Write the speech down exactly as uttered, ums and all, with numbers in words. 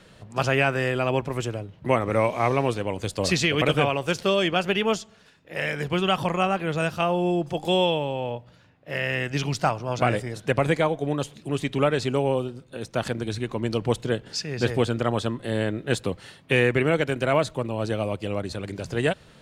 Más allá de la labor profesional. Bueno, pero hablamos de baloncesto ahora. Sí, sí, hoy toca baloncesto y más venimos eh, después de una jornada que nos ha dejado un poco eh, disgustados, vamos vale. a decir. ¿Te parece que hago como unos, unos titulares y luego esta gente que sigue comiendo el postre, sí, después sí. entramos en, en esto? Eh, primero, que te enterabas cuando has llegado aquí al Baris, a la Quinta Estrella.